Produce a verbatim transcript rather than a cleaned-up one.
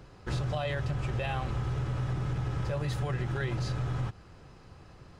Supply air temperature down to at least forty degrees.